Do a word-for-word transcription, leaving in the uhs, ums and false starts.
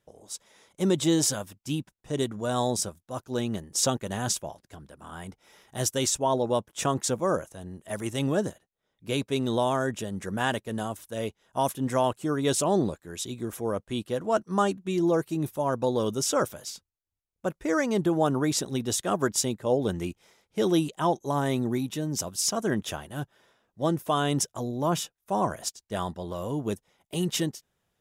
Images of deep-pitted wells of buckling and sunken asphalt come to mind as they swallow up chunks of earth and everything with it, gaping large and dramatic enough they often draw curious onlookers eager for a peek at what might be lurking far below the surface. But peering into one recently discovered sinkhole in the hilly outlying regions of southern China, one finds a lush forest down below with ancient